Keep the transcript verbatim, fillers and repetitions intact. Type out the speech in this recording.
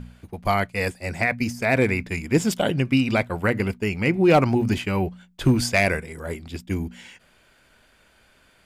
podcast, and happy Saturday to you. This is starting to be like a regular thing. Maybe we ought to move the show to Saturday, right? And just do